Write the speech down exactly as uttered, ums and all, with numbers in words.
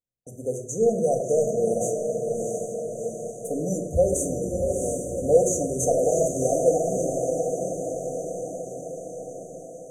is because during that decade, for me personally, emotionally, psychologically, I'm going to